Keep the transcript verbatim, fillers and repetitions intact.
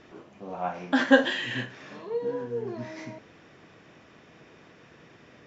Lie.